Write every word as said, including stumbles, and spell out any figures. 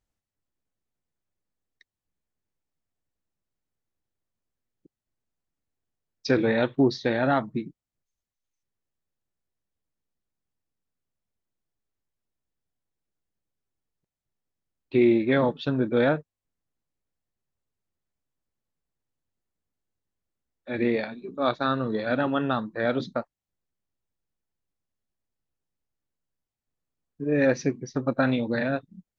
चलो यार, पूछ लो यार आप भी। ठीक है, ऑप्शन दे दो यार। अरे यार, ये तो आसान हो गया यार, अमन नाम था यार उसका। अरे ऐसे कैसे पता नहीं होगा यार।